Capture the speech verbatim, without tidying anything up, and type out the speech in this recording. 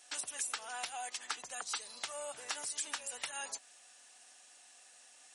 Just twist my heart, you touch and go, no strings attached.